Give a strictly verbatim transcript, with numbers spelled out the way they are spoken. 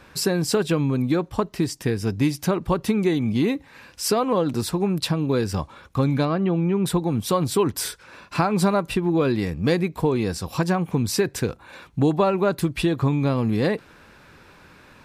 센서 전문기업 퍼티스트에서 디지털 퍼팅 게임기, 선월드 소금창고에서 건강한 용융 소금 썬솔트, 항산화 피부관리엔 메디코이에서 화장품 세트, 모발과 두피의 건강을 위해